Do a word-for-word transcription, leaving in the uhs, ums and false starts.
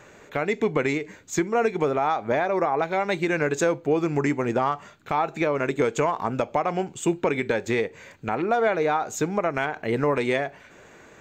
கணிப்புப்படி சிம்ரனுக்கு பதிலாக வேற ஒரு அழகான ஹீரோ நடித்த போதுன்னு முடிவு பண்ணி தான் கார்த்திகாவை நடிக்க வச்சோம். அந்த படமும் சூப்பர் ஹிட் ஆச்சு. நல்ல வேலையாக சிம்ரனை என்னுடைய